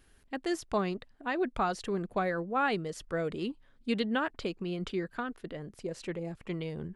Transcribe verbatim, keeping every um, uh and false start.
At this point, I would pause to inquire why, Miss Brodie, you did not take me into your confidence yesterday afternoon.